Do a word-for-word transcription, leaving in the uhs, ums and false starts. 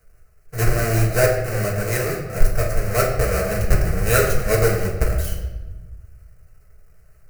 És analitzat que el material està format per elements patrimonials no rendibles.